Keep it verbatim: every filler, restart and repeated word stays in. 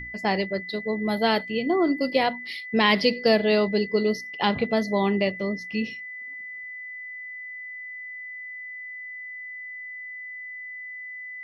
सारे बच्चों को मजा आती है ना उनको कि आप मैजिक कर रहे हो, बिल्कुल उस आपके पास वॉन्ड है तो उसकी।